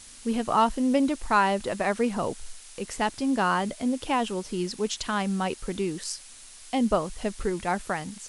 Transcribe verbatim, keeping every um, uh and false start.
We have often been deprived of every hope, except in God and the casualties which time might produce, and both have proved our friends.